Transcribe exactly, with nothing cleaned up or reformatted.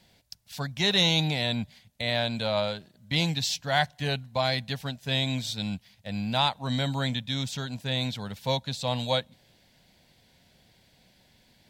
forgetting and and uh, being distracted by different things and, and not remembering to do certain things or to focus on what